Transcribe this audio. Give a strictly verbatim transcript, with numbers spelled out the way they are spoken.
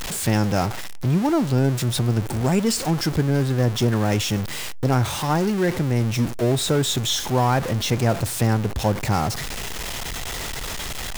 founder and you want to learn from some of the greatest entrepreneurs of our generation, then I highly recommend you also subscribe and check out the Founder Podcast.